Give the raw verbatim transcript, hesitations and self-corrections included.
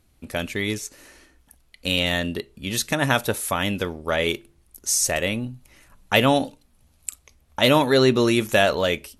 countries. And you just kind of have to find the right setting. I don't I don't really believe that, like,